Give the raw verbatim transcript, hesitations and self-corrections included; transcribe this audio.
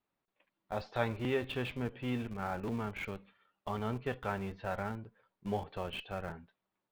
از تنگی چشم پیل معلومم شد آنان که غنی‌ترند محتاج‌ترند.